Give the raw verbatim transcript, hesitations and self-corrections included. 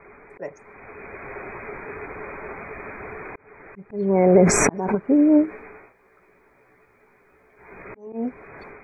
tres. Déjenme les agarro aquí.